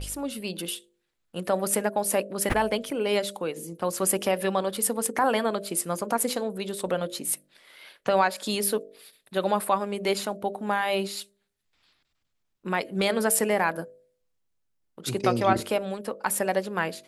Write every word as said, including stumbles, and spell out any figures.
pouquíssimos vídeos. Então você ainda consegue, você ainda tem que ler as coisas. Então, se você quer ver uma notícia, você tá lendo a notícia, não você não tá assistindo um vídeo sobre a notícia. Então, eu acho que isso, de alguma forma, me deixa um pouco mais, mais menos acelerada. O TikTok eu acho Entendi. que é muito, acelera demais.